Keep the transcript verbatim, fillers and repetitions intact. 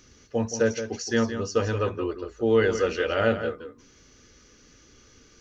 vírgula sete por cento da sua renda bruta for exagerada,